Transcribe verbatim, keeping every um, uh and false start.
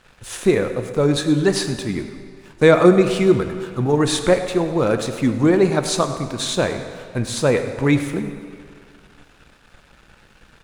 Fear of those who listen to you. They are only human and will respect your words if you really have something to say and say it briefly,